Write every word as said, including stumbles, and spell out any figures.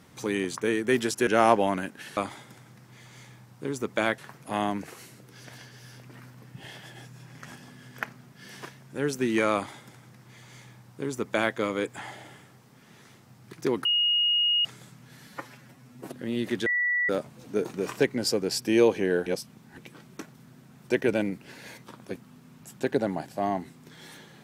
Please, they, they just did a job on it. Uh, there's the back. Um, there's the uh, there's the back of it. Do a, I mean, you could just the, the the thickness of the steel here. Yes, thicker than like thicker than my thumb.